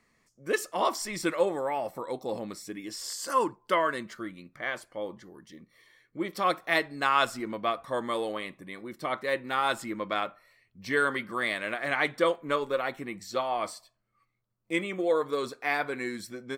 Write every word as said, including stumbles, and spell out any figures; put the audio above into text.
This offseason overall for Oklahoma City is so darn intriguing past Paul George. And we've talked ad nauseum about Carmelo Anthony, and we've talked ad nauseum about Jeremy Grant. And, and I don't know that I can exhaust any more of those avenues than,